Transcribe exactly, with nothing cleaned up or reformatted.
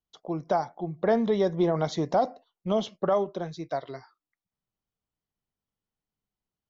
Escoltar, comprendre i admirar una ciutat no és prou transitar-la.